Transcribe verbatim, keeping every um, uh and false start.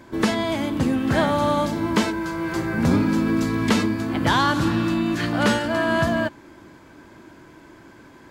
Then you know, and I'm hurt.